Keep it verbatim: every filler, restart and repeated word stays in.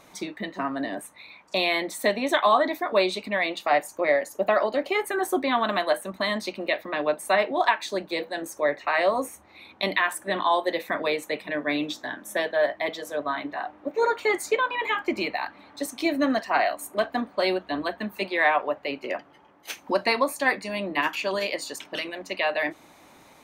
two pentominoes. And so these are all the different ways you can arrange five squares. With our older kids, and this will be on one of my lesson plans you can get from my website, we'll actually give them square tiles and ask them all the different ways they can arrange them so the edges are lined up. With little kids, you don't even have to do that. Just give them the tiles. Let them play with them. Let them figure out what they do. What they will start doing naturally is just putting them together.